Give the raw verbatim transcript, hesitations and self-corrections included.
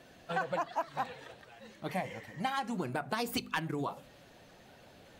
โอเคโอเคน่าดูเหมือนแบบได้สิบอันรัว